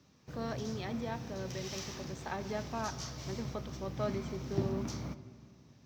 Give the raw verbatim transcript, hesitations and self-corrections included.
Ke ini aja, ke Benteng Cipetesa aja, Kak. Nanti foto-foto di situ.